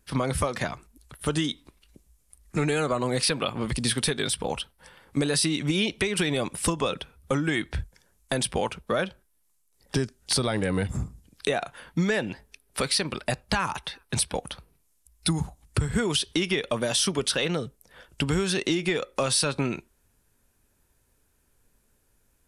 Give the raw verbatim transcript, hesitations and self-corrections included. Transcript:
for mange folk her. Fordi, nu nævner jeg bare nogle eksempler, hvor vi kan diskutere den sport. Men lad os sige, vi er begge to enige om, fodbold og løb er en sport, right? Det er så langt jeg er med. Ja, men for eksempel er dart en sport. Du behøves ikke at være super trænet. Du behøver ikke at sådan